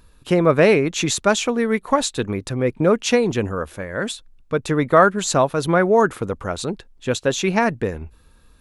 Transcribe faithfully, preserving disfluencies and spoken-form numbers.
Came of age, she specially requested me to make no change in her affairs, but to regard herself as my ward for the present, just as she had been.